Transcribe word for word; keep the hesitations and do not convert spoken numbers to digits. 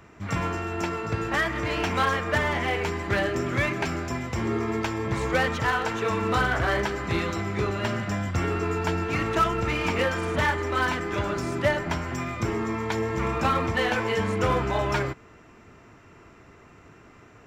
Hand me my bag, Frederick. Stretch out your mind, feel good. Utopia is at my doorstep. Come, there is no more.